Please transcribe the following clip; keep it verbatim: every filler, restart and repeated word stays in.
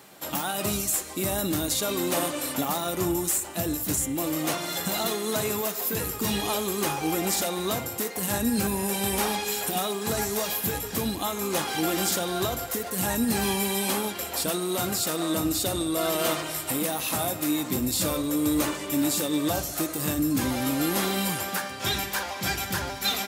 عريس يا ما شاء الله، العروس ألف اسم الله، الله يوفقكم الله وإن شاء الله بتتهنوا، الله يوفقكم الله وإن شاء الله بتتهنوا، إن شاء الله إن شاء الله إن شاء الله يا حبيبي، إن شاء الله إن شاء الله بتتهنوا.